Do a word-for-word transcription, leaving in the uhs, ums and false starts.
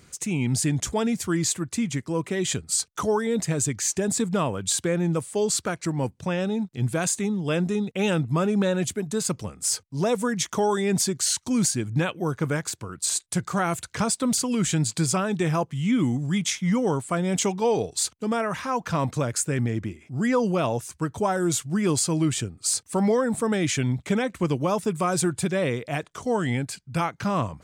teams in twenty-three strategic locations. Corient has extensive knowledge spanning the full spectrum of planning, investing, lending, and money management disciplines. Leverage Corient's exclusive network of experts to craft custom solutions designed to help you reach your financial goals, no matter how complex they may be. Real wealth requires real solutions. For more information, connect with a wealth advisor today at corient dot com.